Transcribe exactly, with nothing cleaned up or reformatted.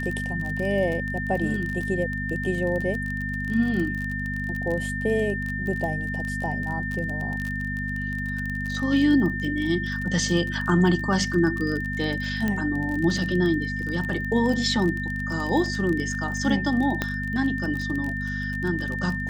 ってきたので、やっぱりできれば劇場でうんこうして舞台に立ちたいなっていうのは。そういうのってね、私あんまり詳しくなくってはあい、の申し訳ないんですけど、やっぱりオーディションとかをするんですか？それはい。とも何かのそのなんだろう学